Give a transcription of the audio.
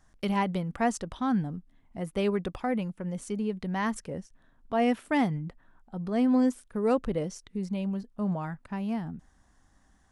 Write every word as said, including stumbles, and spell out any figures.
It had been pressed upon them, as they were departing from the city of Damascus, by a friend, a blameless chiropodist whose name was Omar Khayyam.